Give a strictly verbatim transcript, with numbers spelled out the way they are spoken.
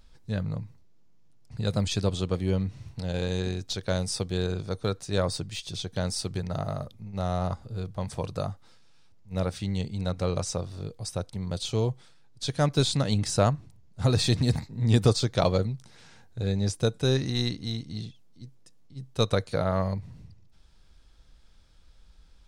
nie wiem, no, ja tam się dobrze bawiłem, yy, czekając sobie, akurat ja osobiście czekając sobie na, na Bamforda, na Rafinie i na Dallasa w ostatnim meczu. Czekałem też na Inksa, ale się nie, nie doczekałem yy, niestety i, i, i, i, i to taka...